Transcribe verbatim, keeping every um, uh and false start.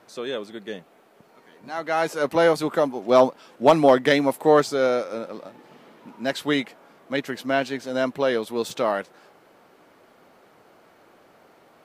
So yeah, it was a good game. Okay. Now, guys, uh, playoffs will come. Well, one more game, of course. Uh, uh, next week, Matrix Magics, and then playoffs will start.